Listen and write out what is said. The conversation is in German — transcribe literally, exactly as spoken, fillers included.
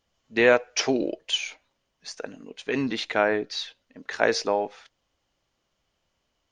Der Tod ist eine Notwendigkeit im Kreislauf